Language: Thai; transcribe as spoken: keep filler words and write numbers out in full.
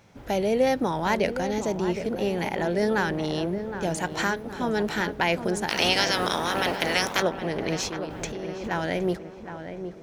ไปเรื่อยๆหมอว่าเดี๋ยวก็น่าจะดีขึ้นเองแหละแล้วเรื่องเหล่านี้เดี๋ยวสักพักพอมันผ่านไปคุณสามีก็จะมองว่ามันเป็นเรื่องตลกหนึ่งในชีวิตที่เราได้มี